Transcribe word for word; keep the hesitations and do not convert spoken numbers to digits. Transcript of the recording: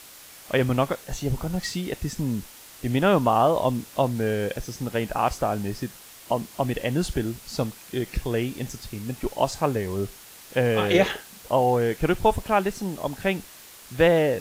Og jeg må nok, altså jeg må godt nok sige, at det sådan, det minder jo meget om, om øh, altså sådan rent artstyle-mæssigt, om, om et andet spil, som øh, Klei Entertainment jo også har lavet. Øh, ah, ja. Og øh, kan du ikke prøve at forklare lidt sådan omkring, hvad,